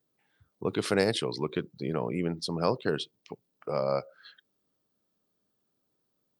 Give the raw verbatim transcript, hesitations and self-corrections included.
Look at financials, look at, you know, even some healthcare's uh